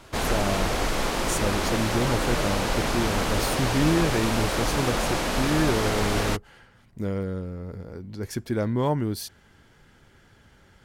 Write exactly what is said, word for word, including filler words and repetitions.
Ça ça ça nous donne en fait un côté, un un sourire et une façon d'accepter, heu heu, d'accepter la mort, mais aussi